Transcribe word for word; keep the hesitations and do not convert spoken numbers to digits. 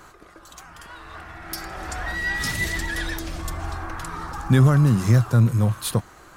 Nu har nyheten nått stopp.